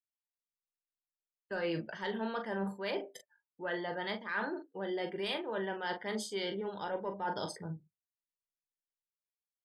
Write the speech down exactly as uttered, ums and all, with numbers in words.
طيب هل هم كانوا اخوات ولا بنات عم ولا جيران ولا ما كانش ليهم قرابة ببعض اصلا؟